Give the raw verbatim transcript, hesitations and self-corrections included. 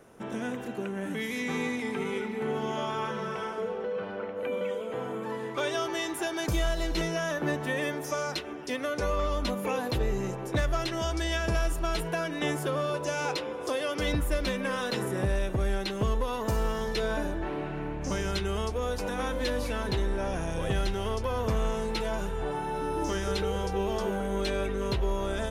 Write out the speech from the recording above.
Oh, you mean say me can't live the life me dream for? You don't know my five feet. Never know me a last man standing soldier. Oh, you mean say me not deserve? Oh, you know about hunger. Oh, you know about starvation in life. Oh, you know about hunger. Oh, you know about, oh, you know about